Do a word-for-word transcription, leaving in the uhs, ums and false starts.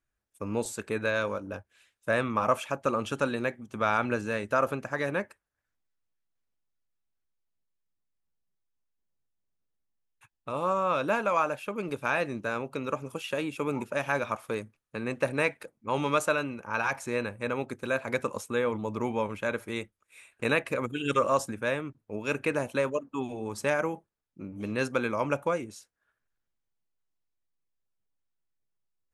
في النص كده ولا؟ فاهم، معرفش حتى الانشطه اللي هناك بتبقى عامله ازاي. تعرف انت حاجه هناك؟ اه لا، لو على الشوبينج فعادي، انت ممكن نروح نخش اي شوبينج في اي حاجه حرفيا، لان انت هناك هم مثلا على عكس هنا. هنا ممكن تلاقي الحاجات الاصليه والمضروبه ومش عارف ايه. هناك مفيش غير الاصلي، فاهم؟ وغير كده هتلاقي برضو سعره بالنسبه للعمله كويس.